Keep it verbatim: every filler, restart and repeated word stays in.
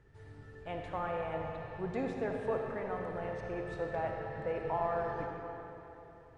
and try and reduce their footprint on the landscape so that they are